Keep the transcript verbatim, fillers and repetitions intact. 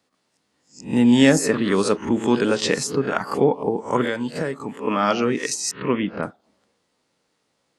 Nenia serioza pruvo de la ĉeesto de akvo aŭ organikaj komponaĵoj estis trovita.